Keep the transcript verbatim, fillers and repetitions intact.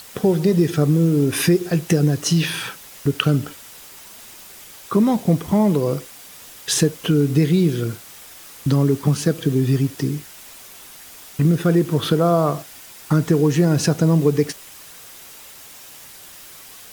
provenait des fameux faits alternatifs de Trump. Comment comprendre cette dérive dans le concept de vérité? Il me fallait pour cela interroger un certain nombre d'experts